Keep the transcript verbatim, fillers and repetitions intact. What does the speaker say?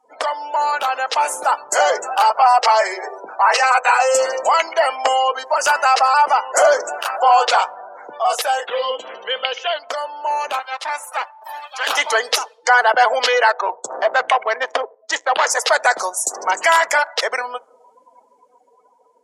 Come on and the pasta. Hey, a papa, ayada, one them more before shata baba. Hey, border. I say go, me machine come on and the pasta. twenty twenty, Ghana be who miracle. Ebe pop when it took, just to watch the spectacles. My kaka, every